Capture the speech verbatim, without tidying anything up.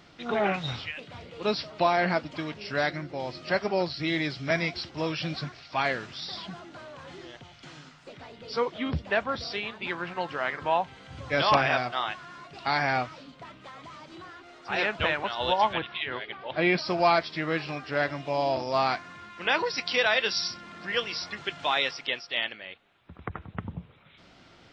What does fire have to do with Dragon Balls? Dragon Ball Z is many explosions and fires. So, you've never seen the original Dragon Ball? Yes, no, I, I have. have not. I have. I have no man, what's wrong with you? I used to watch the original Dragon Ball a lot. When I was a kid, I had a really stupid bias against anime.